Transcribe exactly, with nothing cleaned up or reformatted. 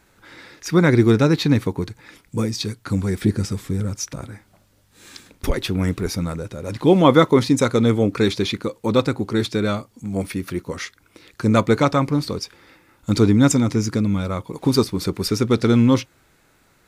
Spune Grigore, dar de ce n-ai făcut? Băi, zice, când vă e frică să fluierați tare. Păi, ce m-a impresionat de tare. Adică omul avea conștiința că noi vom crește și că odată cu creșterea vom fi fricoși. Când a plecat am plâns toți. Într-o dimineață ne-am trezit că nu mai era acolo. Cum să spun, se pusese pe terenul nostru